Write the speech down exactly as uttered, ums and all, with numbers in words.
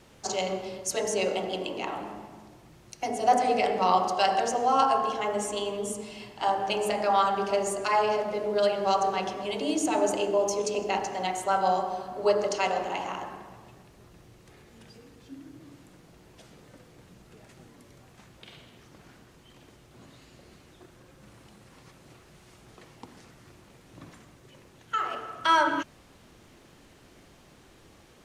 swimsuit and evening gown. And so that's how you get involved, but there's a lot of behind the scenes um, things that go on because I have been really involved in my community, so I was able to take that to the next level with the title that I had. Hi. Um,